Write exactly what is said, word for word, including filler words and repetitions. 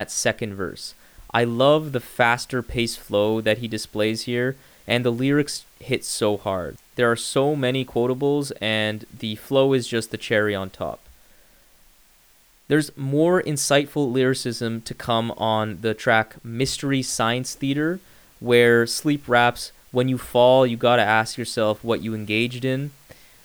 that second verse. I love the faster paced flow that he displays here, and the lyrics hit so hard. There are so many quotables, and the flow is just the cherry on top. There's more insightful lyricism to come on the track Mystery Science Theater, where Sleep raps, "When you fall, you gotta ask yourself what you engaged in."